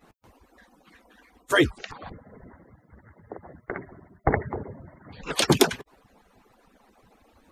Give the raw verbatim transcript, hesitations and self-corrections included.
Free!